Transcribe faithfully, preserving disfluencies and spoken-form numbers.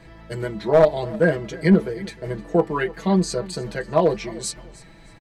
and then draw on them to innovate and incorporate concepts and technologies